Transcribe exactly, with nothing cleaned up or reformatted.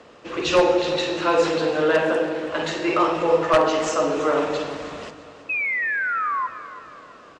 which opened in two thousand eleven, and to the ongoing projects on the ground.